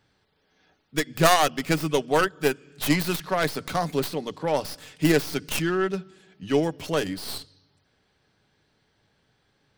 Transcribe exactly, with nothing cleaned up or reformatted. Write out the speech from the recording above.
that God, because of the work that Jesus Christ accomplished on the cross, he has secured your place